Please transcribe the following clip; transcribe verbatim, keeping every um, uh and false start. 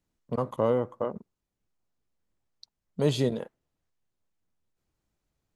Ok, ok. Imagina,